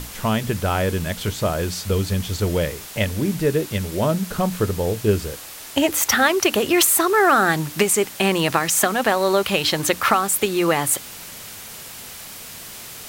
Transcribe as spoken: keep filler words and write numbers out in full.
trying to diet and exercise those inches away. And we did it in one comfortable visit. It's time to get your summer on. Visit any of our Sono Bello locations across the U S